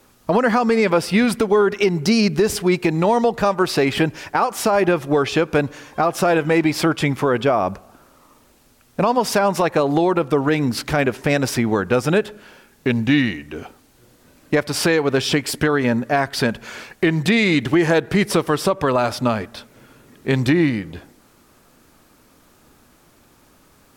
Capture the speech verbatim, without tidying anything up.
I wonder how many of us use the word indeed this week in normal conversation outside of worship and outside of maybe searching for a job. It almost sounds like a Lord of the Rings kind of fantasy word, doesn't it? Indeed. You have to say it with a Shakespearean accent. Indeed, we had pizza for supper last night. Indeed.